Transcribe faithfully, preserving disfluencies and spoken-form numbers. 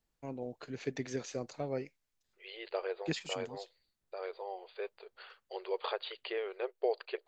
Ah, donc, le fait d'exercer un travail. Oui, t'as raison, Qu'est-ce que t'as tu en raison, penses? t'as raison. En fait, on doit pratiquer euh, n'importe quelle